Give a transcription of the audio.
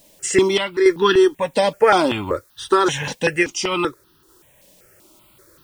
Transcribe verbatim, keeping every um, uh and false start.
Семья Григория Потопаева, старших-то девчонок